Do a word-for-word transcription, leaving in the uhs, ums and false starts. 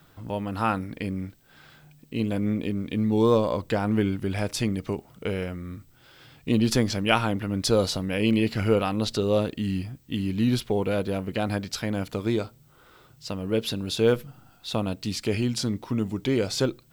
hvor man har en, en, en eller anden en, en måde at gerne vil, vil have tingene på. Øhm, en af de ting, som jeg har implementeret, som jeg egentlig ikke har hørt andre steder i, i elitesport, er, at jeg vil gerne have, de træner efter R I A, som er reps in reserve, sådan at de skal hele tiden kunne vurdere selv,